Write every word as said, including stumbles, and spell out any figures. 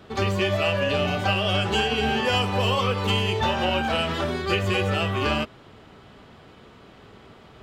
Ty si zaviazaný ako ti pomôžem, ty si zaviazaný.